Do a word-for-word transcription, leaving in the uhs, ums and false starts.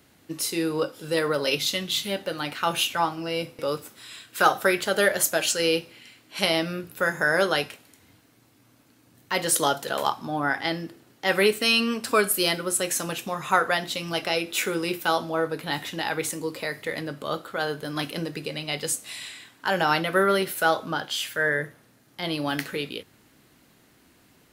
to their relationship and like how strongly both felt for each other, especially him for her. Like, I just loved it a lot more, and everything towards the end was like so much more heart-wrenching. Like, I truly felt more of a connection to every single character in the book rather than like in the beginning. I just, I don't know, I never really felt much for anyone previous.